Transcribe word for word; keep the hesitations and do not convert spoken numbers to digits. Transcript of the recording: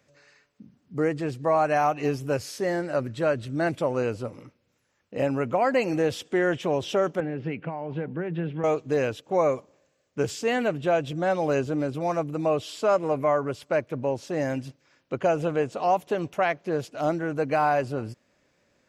Bridges brought out is the sin of judgmentalism. And regarding this spiritual serpent, as he calls it, Bridges wrote this, quote, "The sin of judgmentalism is one of the most subtle of our respectable sins because of its often practiced under the guise of